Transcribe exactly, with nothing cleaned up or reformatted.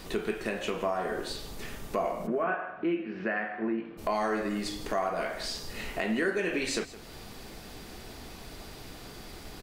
to potential buyers. But what exactly are these products? And you're going to be surprised.